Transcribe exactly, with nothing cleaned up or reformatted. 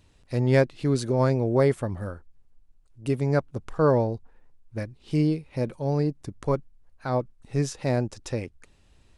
and yet he was going away from her, giving up the pearl that he had only to put out his hand to take.